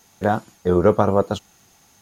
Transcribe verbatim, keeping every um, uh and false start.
Gainera, Europar Batasuneko